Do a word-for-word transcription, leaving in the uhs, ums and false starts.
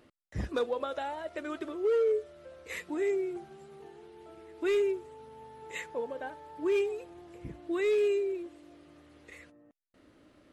Me voy a matar, este es mi último. Uy, uy, uy. Me voy a matar. Uy, uy.